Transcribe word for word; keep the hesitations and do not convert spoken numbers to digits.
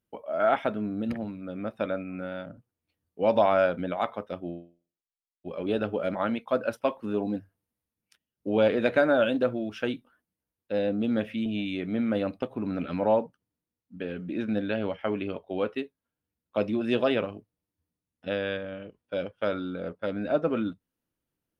وأحد منهم مثلًا وضع ملعقته أو يده أمامي قد أستقذر منه، وإذا كان عنده شيء آآ مما فيه مما ينتقل من الأمراض ب بإذن الله وحوله وقوته قد يؤذي غيره. آآ ف فال فمن أدب ال